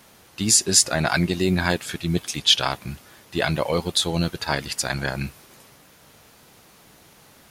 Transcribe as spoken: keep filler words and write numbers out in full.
Dies ist eine Angelegenheit für die Mitgliedstaaten, die an der Eurozone beteiligt sein werden.